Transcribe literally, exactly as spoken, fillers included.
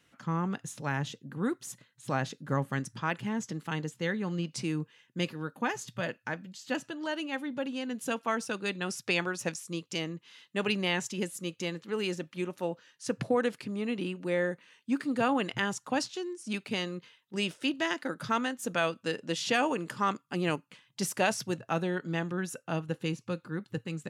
com slash groups slash girlfriends podcast and find us there. You'll need to make a request, but I've just been letting everybody in, and so far so good. No spammers have sneaked in. Nobody nasty has sneaked in. It really is a beautiful, supportive community where you can go and ask questions. You can leave feedback or comments about the, the show and com, you know, discuss with other members of the Facebook group the things that